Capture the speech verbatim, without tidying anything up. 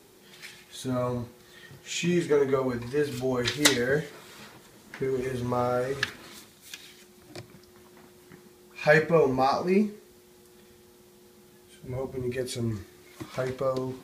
So she's going to go with this boy here, who is my Hypo Motley. So I'm hoping to get some Hypo